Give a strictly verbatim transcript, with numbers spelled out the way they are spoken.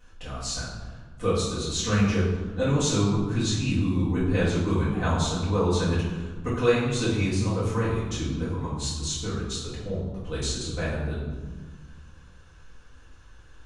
Tarzan, first as a stranger, and also because he who repairs a ruined house and dwells in it proclaims that he is not afraid to live amongst the spirits that haunt the places abandoned.